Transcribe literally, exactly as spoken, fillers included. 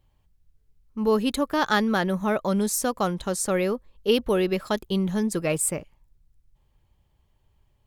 বহি থকা আন মানুহৰ অনুচ্চ কণ্ঠস্বৰেও এই পৰিৱেশত ইন্ধন যোগাইছে